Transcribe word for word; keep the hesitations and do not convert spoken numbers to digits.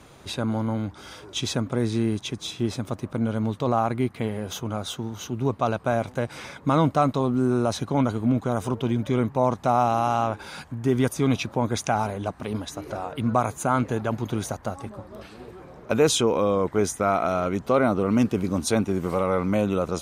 Siamo non, ci siamo presi, ci, ci siamo fatti prendere molto larghi che su, una, su, su due palle aperte, ma non tanto la seconda che comunque era frutto di un tiro in porta, deviazione ci può anche stare, la prima è stata imbarazzante da un punto di vista tattico. Adesso uh, questa uh, vittoria naturalmente vi consente di preparare al meglio la trasferta